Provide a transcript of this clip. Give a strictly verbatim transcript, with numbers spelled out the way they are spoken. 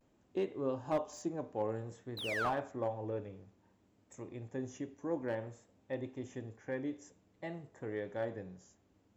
It will help Singaporeans with their lifelong learning through internship programmes, education credits and career guidance.